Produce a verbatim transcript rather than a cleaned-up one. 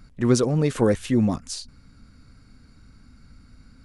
It was only for a few months.